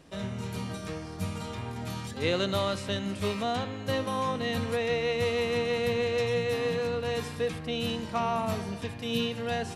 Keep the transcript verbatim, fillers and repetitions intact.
Illinois Central Monday morning rail. There's fifteen cars and fifteen rest